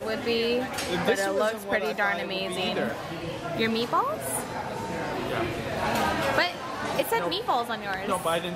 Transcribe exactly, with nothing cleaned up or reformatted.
Would be, but it looks pretty darn amazing. Your meatballs? Yeah. But it said no, meatballs on yours. No, but I didn't.